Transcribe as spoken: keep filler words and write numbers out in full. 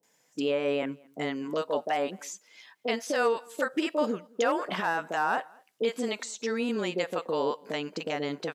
D A and, and local banks. And so for people who don't have that, it's an extremely difficult thing to get into